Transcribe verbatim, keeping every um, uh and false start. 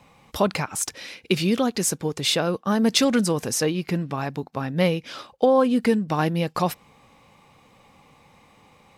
podcast. If you'd like to support the show, I'm a children's author, so you can buy a book by me, or you can buy me a coffee.